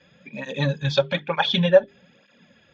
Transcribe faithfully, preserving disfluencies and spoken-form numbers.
en, en su aspecto más general,